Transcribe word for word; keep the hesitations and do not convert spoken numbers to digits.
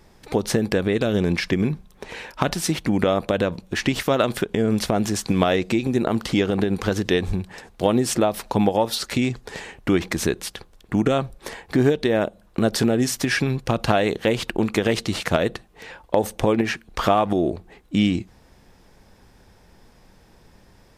Prozent der Wählerinnen stimmen, hatte sich Duda bei der Stichwahl am vierundzwanzigsten Mai gegen den amtierenden Präsidenten Bronislaw Komorowski durchgesetzt. Duda gehört der nationalistischen Partei Recht und Gerechtigkeit, auf Polnisch Prawo i